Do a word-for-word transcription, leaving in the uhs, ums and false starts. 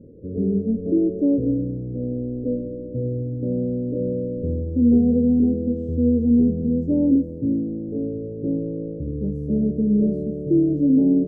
J'aurais tout avoué. Je n'ai rien à cacher, je n'ai plus à me fuir. Lassée de me suffire, j'ai manqué